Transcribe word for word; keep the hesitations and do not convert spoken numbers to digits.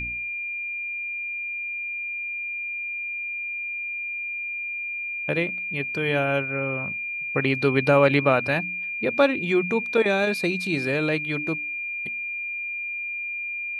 अरे ये तो यार अ, बड़ी दुविधा वाली बात है। ये पर यूट्यूब तो यार सही चीज़ है, लाइक यूट्यूब।